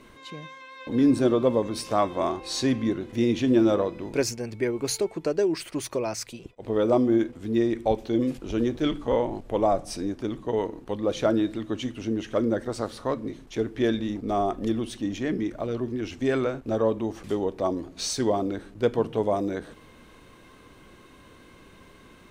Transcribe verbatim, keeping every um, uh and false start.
Międzynarodowa wystawa Sybir, więzienie narodu. Prezydent Białegostoku Tadeusz Truskolaski. Opowiadamy w niej o tym, że nie tylko Polacy, nie tylko Podlasianie, nie tylko ci, którzy mieszkali na Kresach Wschodnich, cierpieli na nieludzkiej ziemi, ale również wiele narodów było tam zsyłanych, deportowanych.